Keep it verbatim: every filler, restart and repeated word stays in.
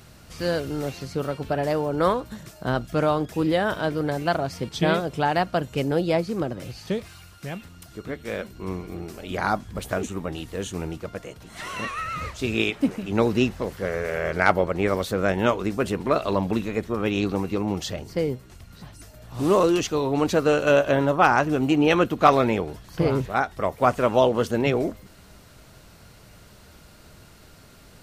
no sé si ho recuperareu o no, eh, però en Culla ha donat la recepta sí. clara perquè no hi hagi merders. Sí, ja. Jo crec que mm, hi ha bastants urbanites una mica patètics. Eh? O sigui, i no ho dic perquè anava o venia de la Cerdanya, no, ho dic, per exemple, a l'embolic aquest que va haver-hi al matí al Montseny. Sí. No, dius que ha començat a, a, a nevar, i vam dir, anem a tocar la neu. Sí. Clar, però quatre volves de neu...